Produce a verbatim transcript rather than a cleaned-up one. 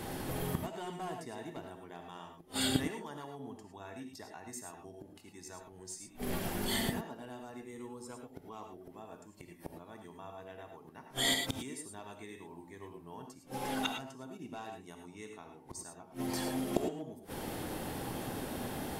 bagamba nti ali balamula mangu naye omwana w'omuntu bw'alijja alisanga okukkiriza ku nsi era abalala abaali beerowoozako ku bwabwe okuba abatuukirivu nga banyoma abalala bonna yesu n'abagerera olugero luno nti abantu babiri baalinnya mu yeekaalu okusaba omu